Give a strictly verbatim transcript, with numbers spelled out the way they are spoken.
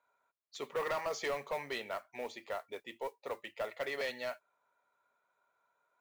Su programación combina música de tipo tropical caribeña